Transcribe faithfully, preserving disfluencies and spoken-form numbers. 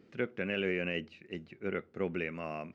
Rögtön előjön egy, egy örök probléma